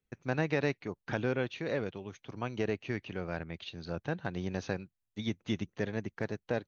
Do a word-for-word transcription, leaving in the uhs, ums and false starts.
Etmene gerek yok. Kalori açığı evet oluşturman gerekiyor kilo vermek için zaten. Hani yine sen yed- yediklerine dikkat et